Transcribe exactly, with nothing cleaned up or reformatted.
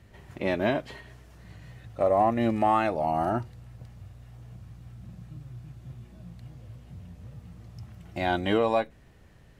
in it. Got all new Mylar. And new elect